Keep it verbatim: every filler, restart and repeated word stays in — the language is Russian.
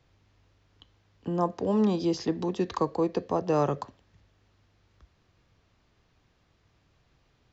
напомни если будет какой то подарок